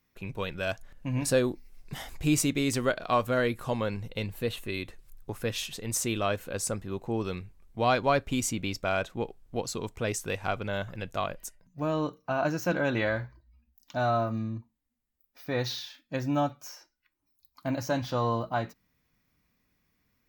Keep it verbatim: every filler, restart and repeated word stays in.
point there. Mm-hmm. So P C Bs are, are very common in fish food, or fish in sea life, as some people call them. Why why P C Bs bad? What what sort of place do they have in a in a diet? Well, uh, as I said earlier, um, fish is not an essential item